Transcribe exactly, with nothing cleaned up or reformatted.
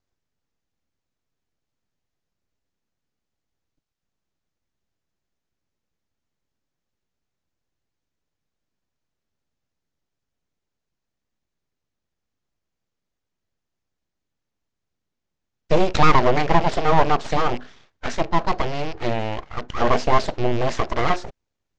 Sí, claro, yo creo que es una buena opción. Hace poco también, eh, habrá sido hace como un mes atrás,